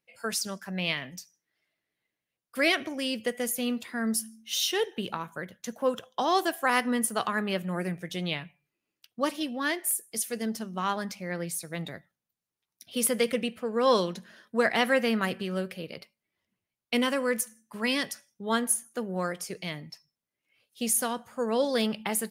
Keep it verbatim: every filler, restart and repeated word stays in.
personal command. Grant believed that the same terms should be offered to, quote, all the fragments of the Army of Northern Virginia. What he wants is for them to voluntarily surrender. He said they could be paroled wherever they might be located. In other words, Grant wants the war to end. He saw paroling as a